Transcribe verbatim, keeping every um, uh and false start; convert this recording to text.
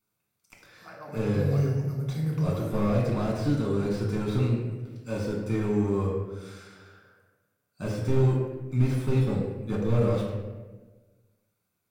Øh, og du får rigtig meget tid derude, så det er jo sådan, altså det er jo, altså det er jo mit frirum. Jeg bruger det også